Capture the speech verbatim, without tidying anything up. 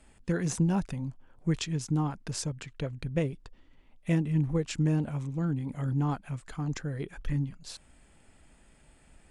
There is nothing which is not the subject of debate, and in which men of learning are not of contrary opinions.